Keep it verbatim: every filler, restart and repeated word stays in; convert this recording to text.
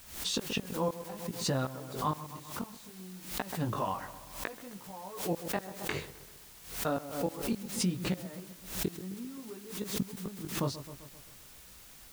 Such an episode on discussing Eckankar. Eckankar or Ek uh, or E C K is a new religious movement which was